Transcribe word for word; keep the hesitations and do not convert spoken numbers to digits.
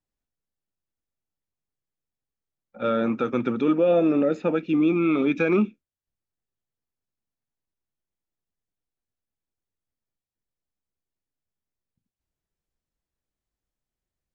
آه، انت كنت بتقول بقى ان ناقصها باك يمين وايه تاني؟